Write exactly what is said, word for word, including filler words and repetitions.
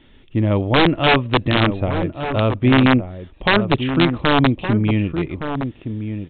You know, one of the downsides you know, of, of being downsides part of the tree climbing community, the tree climbing community